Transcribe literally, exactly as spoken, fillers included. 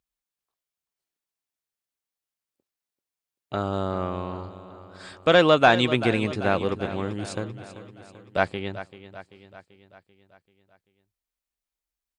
Oh. But I love that, and you've been getting into that a little bit more, you said? Back again.